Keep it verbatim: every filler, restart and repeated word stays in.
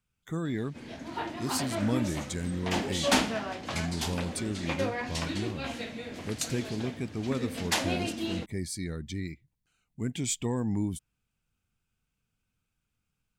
Courier, this is Monday, January eighth. I'm your volunteer reader, Bob Young. Let's take a look at the weather forecast from K C R G. Winter storm moves